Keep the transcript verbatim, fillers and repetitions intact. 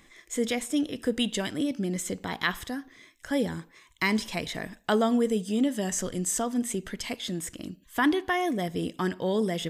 suggesting it could be jointly administered by AFTA, CLIA, and Cato, along with a universal insolvency protection scheme, funded by a levy on all leisure